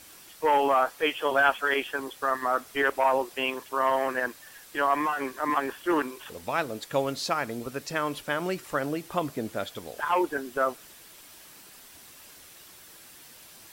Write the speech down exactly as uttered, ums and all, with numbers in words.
full uh, facial lacerations from uh, beer bottles being thrown, and you know, among among students. The violence coinciding with the town's family-friendly pumpkin festival. Thousands of